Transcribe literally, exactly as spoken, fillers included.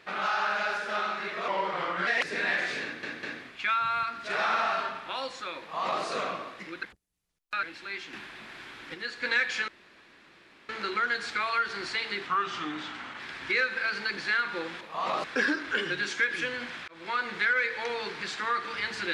Also, also, with the translation. In this connection, the learned scholars and saintly persons give as an example the description of one very old historical incident